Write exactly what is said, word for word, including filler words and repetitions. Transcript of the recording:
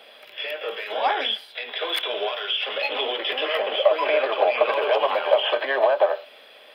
Tampa Bay waters and coastal waters from Englewood to Tarpon Springs are favorable for the development of severe weather.